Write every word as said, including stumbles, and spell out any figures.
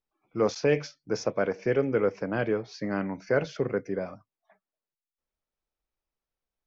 Los Ex desaparecieron de los escenarios sin anunciar su retirada.